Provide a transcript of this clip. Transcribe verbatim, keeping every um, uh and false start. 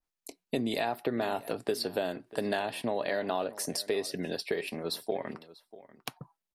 In the aftermath of this event, the National Aeronautics and Space Administration was formed.